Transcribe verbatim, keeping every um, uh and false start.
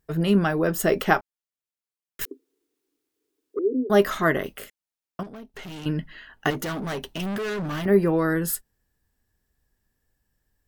I've named my website Cap. Like heartache. I don't like pain. I don't like anger. Mine or yours.